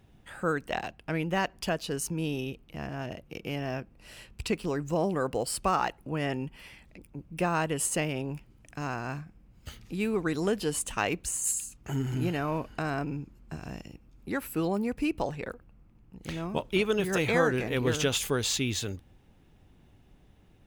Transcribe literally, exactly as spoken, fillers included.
heard that. I mean, that touches me uh, in a particularly vulnerable spot when God is saying, uh, you religious types, mm-hmm. you know, um, uh, you're fooling your people here. You know? Well, even if you're they heard it, it was just for a season.